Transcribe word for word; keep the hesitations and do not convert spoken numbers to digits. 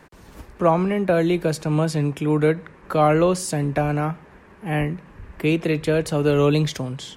Prominent early customers included Carlos Santana and Keith Richards of the Rolling Stones.